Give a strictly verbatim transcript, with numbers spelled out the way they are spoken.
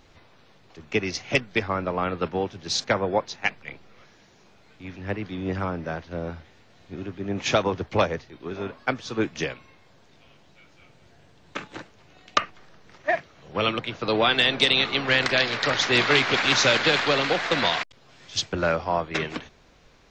to get his head behind the line of the ball to discover what's happening. Even had he been behind that, uh, he would have been in trouble to play it. It was an absolute gem. Wellham looking for the one and getting it. Imran going across there very quickly, so Dirk Wellham off the mark. Just below Harvey and